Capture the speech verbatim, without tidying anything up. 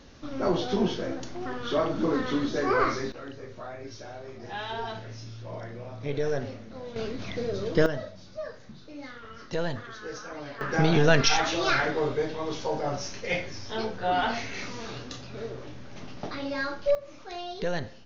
That was Tuesday. So I'm doing Tuesday, Wednesday, Thursday, Friday, Saturday. Uh, hey Dylan. Dylan. Dylan. Come eat your lunch. I go to bed, I almost fall downstairs. Oh God. I love to play. Dylan.